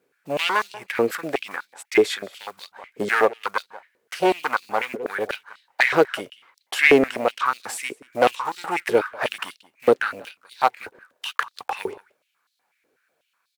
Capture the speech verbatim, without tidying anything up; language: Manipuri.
ꯃꯥꯒꯤ ꯊꯪꯐꯝꯗꯒꯤꯅ ꯁ꯭ꯇꯦꯁꯟ ꯐꯥꯎꯕ ꯌꯧꯔꯛꯄꯗ ꯊꯦꯡꯕꯅ ꯃꯔꯝ ꯑꯣꯏꯔꯒ ꯑꯩꯍꯥꯛꯀꯤ ꯇ꯭ꯔꯦꯟꯒꯤ ꯃꯊꯥꯡ ꯑꯁꯤ ꯅꯪꯍꯧꯔꯣꯏꯗ꯭ꯔꯥ ꯍꯥꯏꯕꯒꯤ ꯃꯇꯥꯡꯗ ꯑꯩꯍꯥꯛꯅ ꯄꯥꯈꯠꯄ ꯐꯥꯎꯏ꯫